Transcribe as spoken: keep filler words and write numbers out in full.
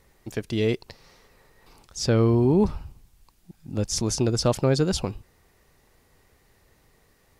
fifty-eight. So let's listen to the self noise of this one.